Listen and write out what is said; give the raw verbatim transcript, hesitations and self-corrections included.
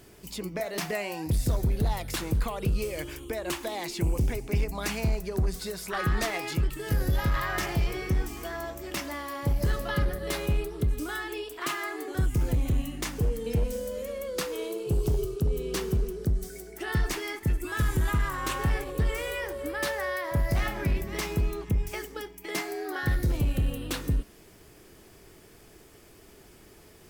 Better dames, so relaxing. Cartier, better fashion. When paper hit my hand, yo, it's just like magic. I live a good life, a good life. Live by the things, money and the bling. Cause this is my life, this is my life. Everything is within my means.